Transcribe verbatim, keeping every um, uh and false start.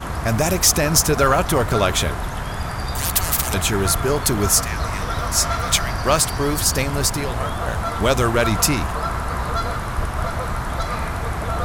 And that extends to their outdoor collection. Furniture is built to withstand the elements, featuring rust-proof stainless steel hardware, weather-ready teak,